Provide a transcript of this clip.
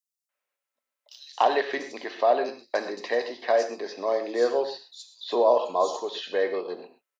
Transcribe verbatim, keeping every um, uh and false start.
Alle finden Gefallen an den Tätigkeiten des neuen Lehrers, so auch Markus' Schwägerin.